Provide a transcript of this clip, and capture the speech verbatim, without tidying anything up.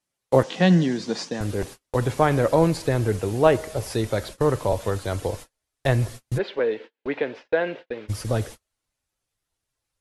or can use the standard, or define their own standard like a SafeX protocol, for example. And this way, we can send things like